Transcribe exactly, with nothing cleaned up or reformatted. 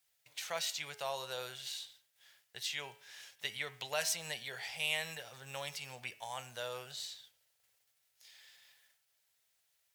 I trust you with all of those, that you'll, that your blessing, that your hand of anointing will be on those.